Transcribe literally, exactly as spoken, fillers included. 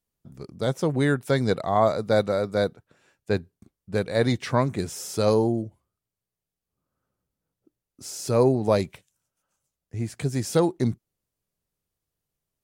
that's a weird thing that uh, that uh, that that that Eddie Trunk is so so like he's because he's so imp-